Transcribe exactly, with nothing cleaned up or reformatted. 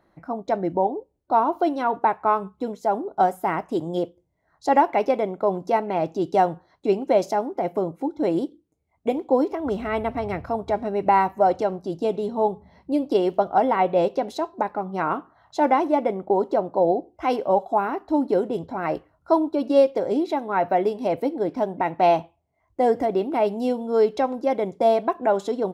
nghìn không trăm mười bốn, có với nhau ba con chung sống ở xã Thiện Nghiệp. Sau đó cả gia đình cùng cha mẹ chị chồng chuyển về sống tại phường Phú Thủy. Đến cuối tháng mười hai năm hai nghìn không trăm hai mươi ba, vợ chồng chị Dê ly hôn, nhưng chị vẫn ở lại để chăm sóc ba con nhỏ. Sau đó gia đình của chồng cũ thay ổ khóa, thu giữ điện thoại, không cho Dê tự ý ra ngoài và liên hệ với người thân bạn bè. Từ thời điểm này, nhiều người trong gia đình T bắt đầu sử dụng